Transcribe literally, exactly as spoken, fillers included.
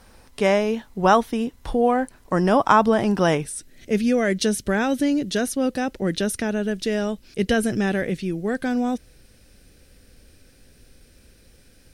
Gay, wealthy, poor, or no habla inglés. If you are just browsing, just woke up, or just got out of jail, it doesn't matter if you work on Wall Street.